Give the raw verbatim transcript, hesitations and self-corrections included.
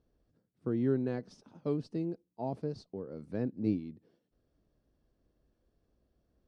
for your next hosting, office, or event need.